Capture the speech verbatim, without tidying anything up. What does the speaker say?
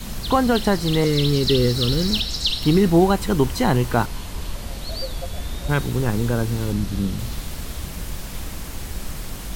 특권 절차 진행에 대해서는 비밀 보호 가치가 높지 않을까 할 부분이 아닌가라는 생각은 듭니다.